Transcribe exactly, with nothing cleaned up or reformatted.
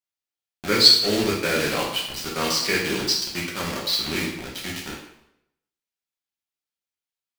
Thus all the valid options that are scheduled to become obsolete in the future.